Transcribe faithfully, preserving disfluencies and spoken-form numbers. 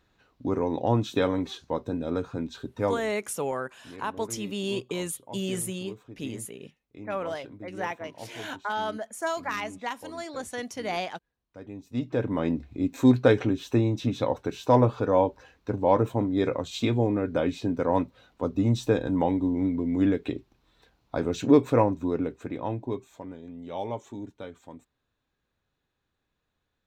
oor al aanstellings wat in hulle guns getel het. Netflix or Apple T V is easy peasy. Totally, exactly. Um, so guys, definitely listen today. Tydens die termyn het voertuiglisensies agterstallig geraak ter waarde van meer as sewehonderd duisend rand wat dienste in Mangaung bemoeilik het. Hy was ook verantwoordelik vir die aankoop van 'n Nyala voertuig van